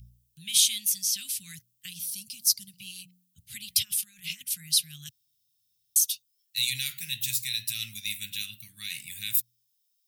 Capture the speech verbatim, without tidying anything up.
missions and so forth, I think it's going to be a pretty tough road ahead for Israel. You're not going to just get it done with evangelical right. You have